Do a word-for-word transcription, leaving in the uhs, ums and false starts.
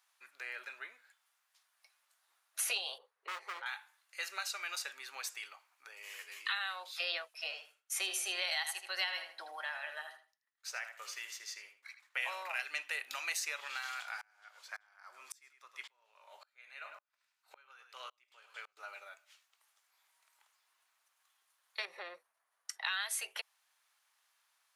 de Elden Ring. Sí. Uh-huh. Ah, es más o menos el mismo estilo de, de Ah, ok, ok. Sí, sí, de, así pues de aventura, ¿verdad? Exacto, sí, sí, sí. Pero oh. realmente no me cierro nada a, o sea, a un cierto tipo o género. Juego de todo tipo de juegos, la verdad. Uh-huh. Ah, sí que